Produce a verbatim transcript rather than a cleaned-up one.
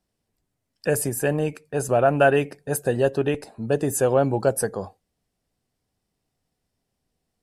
Ez izenik, ez barandarik, ez teilaturik, beti zegoen bukatzeko.